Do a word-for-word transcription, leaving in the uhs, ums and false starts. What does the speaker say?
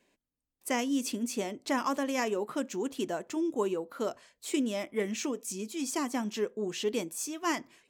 在疫情前占澳大利亚游客主体的中国游客去年人数急剧下降至 五十点七万，